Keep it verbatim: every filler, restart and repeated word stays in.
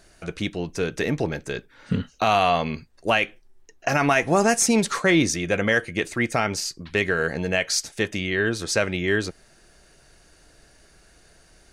the people to, to implement it. Hmm. Um, like, and I'm like, well, that seems crazy that America get three times bigger in the next fifty years or seventy years.